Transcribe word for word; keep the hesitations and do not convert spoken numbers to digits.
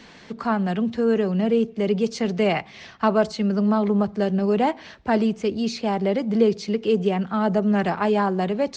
Dukanların töweregine reýtleri geçirdi. Habarçymyzyň maglumatlaryna görä, polisiýa işgärleri dilekçilik edýän adamlary, aýallary we